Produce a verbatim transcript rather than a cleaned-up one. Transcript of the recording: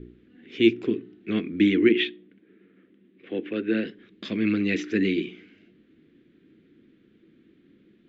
He could not be reached for further commitment yesterday.